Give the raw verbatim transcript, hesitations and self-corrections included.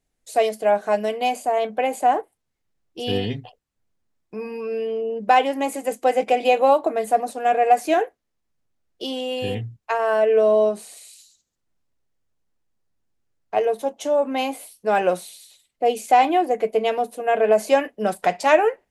años trabajando en esa empresa y Sí, mm, varios meses después de que él llegó comenzamos una relación y sí. a los, a los ocho meses, no, a los seis años de que teníamos una relación, nos cacharon